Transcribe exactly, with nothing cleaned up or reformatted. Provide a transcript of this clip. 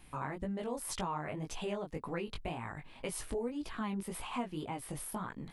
The middle star in the tail of the Great Bear is forty times as heavy as the Sun.